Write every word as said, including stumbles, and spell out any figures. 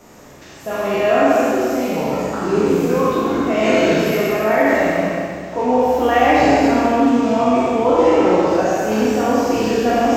São heranças do Senhor e o fruto do pé do seu galardão, como flechas na mão de um homem poderoso, assim são os filhos da mocidade.